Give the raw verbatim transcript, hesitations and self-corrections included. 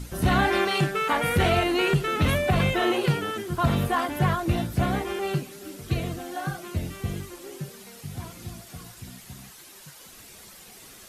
Turn me, I say leave respectfully. Upside down, you turn me. Give love.